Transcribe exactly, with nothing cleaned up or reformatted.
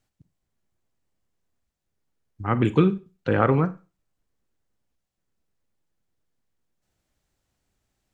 हाँ बिल्कुल, तैयार हूँ मैं।